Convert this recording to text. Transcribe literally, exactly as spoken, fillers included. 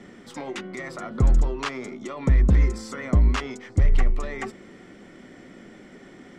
Smoke gas, I don't pull in. Yo, man, bitch, say I'm mean. Making plays.